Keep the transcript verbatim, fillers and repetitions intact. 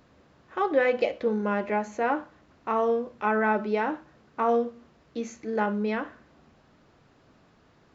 how do I get to Madrasah Al Arabiah Al Islamiah